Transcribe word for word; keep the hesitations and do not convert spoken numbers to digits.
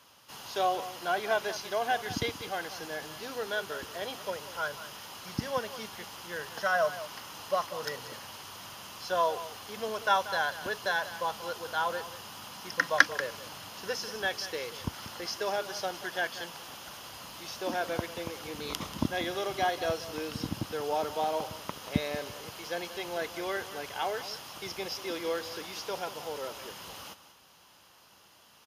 So now you have this, you don't have your safety harness in there, and do remember at any point in time, you do want to keep your, your child buckled in here. So even without that, with that, buckle it, without it, keep them buckled in. So this is the next stage. They still have the sun protection. You still have everything that you need. Now your little guy does lose their water bottle, and if he's anything like yours, like ours, he's going to steal yours, so you still have the holder up here.